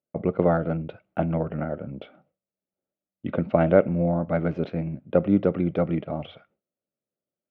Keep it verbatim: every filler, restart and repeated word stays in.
Republic of Ireland and Northern Ireland. You can find out more by visiting w w w dot